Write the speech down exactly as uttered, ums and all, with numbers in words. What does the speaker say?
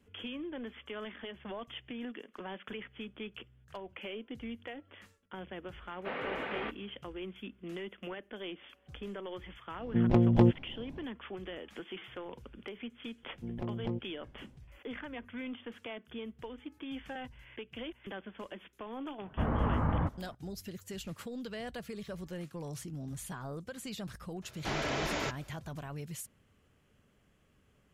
Kind, und es ist natürlich ein Wortspiel, was gleichzeitig okay bedeutet. Also eben Frau, die okay ist, auch wenn sie nicht Mutter ist. Kinderlose Frau, ich habe so oft geschrieben und gefunden, das ist so defizitorientiert. Ich habe mir gewünscht, es gäbe einen positiven Begriff, also so ein Pendant zur Mutter. Ja, muss vielleicht zuerst noch gefunden werden, vielleicht auch von der Nicola Simon selber. Sie ist einfach Coach bei Kinderlosigkeit, hat aber auch eben